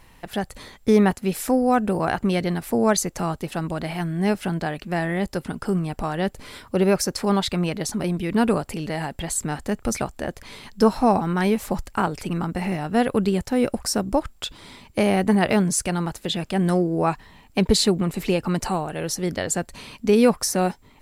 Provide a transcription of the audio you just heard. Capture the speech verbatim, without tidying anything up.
För att i och med att vi får då, att medierna får citat ifrån både henne och från Derek Verrett och från kungaparet, och det var också två norska medier som var inbjudna då till det här pressmötet på slottet, då har man ju fått allting man behöver, och det tar ju också bort eh, den här önskan om att försöka nå en person för fler kommentarer och så vidare. Så att det är ju också